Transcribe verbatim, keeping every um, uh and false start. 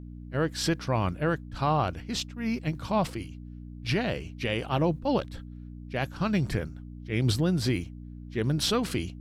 Eric Citron, Eric Todd, History and Coffee, Jay, J. Otto Bullet, Jack Huntington, James Lindsay, Jim and Sophie,